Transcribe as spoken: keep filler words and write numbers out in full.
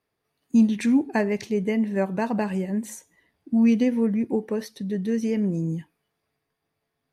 Il joue avec les Denver Barbarians, où il évolue au poste de deuxième ligne.